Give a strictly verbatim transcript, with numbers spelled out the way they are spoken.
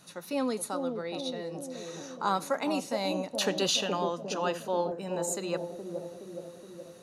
for family celebrations, uh, for anything traditional, joyful in the city of